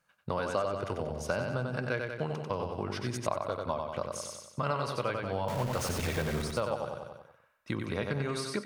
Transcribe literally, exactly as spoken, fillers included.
Neue Cyberbedrohung Sandman entdeckt und Europol schließt Dark Web Marktplatz. Mein Name ist Frederik Mohr und das sind die Hacker News der Woche. Die Weekly Hacker News gibt